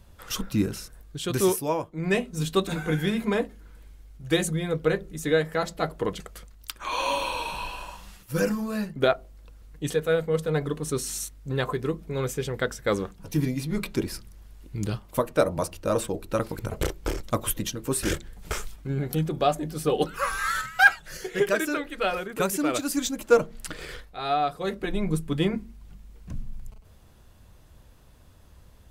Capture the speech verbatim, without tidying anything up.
Защо ти аз? Защото... Десислава? Не, защото го предвидихме десет години напред и сега е хаштаг Project. Верно е! Да. И след това имахме още една група с някой друг, но не сещам как се казва. А ти винаги си бил китарист? Да. Каква китара? Бас китара, сол китара, каква китара? Акустична, какво си е? Нито бас, нито сол. Е, как се, китара, как се научи да свириш на китара? А, ходих при един господин.